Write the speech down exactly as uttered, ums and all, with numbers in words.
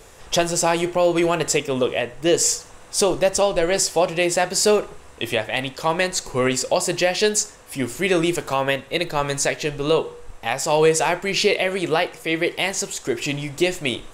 chances are you probably want to take a look at this. So that's all there is for today's episode. If you have any comments, queries or suggestions, feel free to leave a comment in the comment section below. As always, I appreciate every like, favorite and subscription you give me.